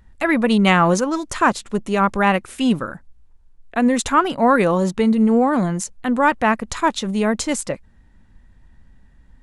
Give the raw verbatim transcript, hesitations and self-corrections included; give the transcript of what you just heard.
Everybody now is a little touched with the operatic fever. And there's Tommy Oriole has been to New Orleans and brought back a touch of the artistic.